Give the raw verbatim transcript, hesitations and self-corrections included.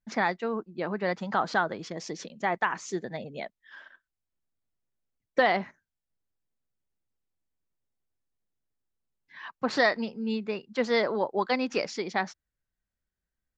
起来就也会觉得挺搞笑的一些事情，在大四的那一年。对，不是你你得就是我我跟你解释一下，